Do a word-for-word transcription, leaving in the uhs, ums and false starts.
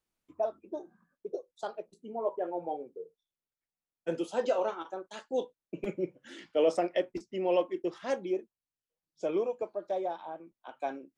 Itu itu sang epistemolog yang ngomong itu. Tentu saja orang akan takut. Kalau sang epistemolog itu hadir, seluruh kepercayaan akan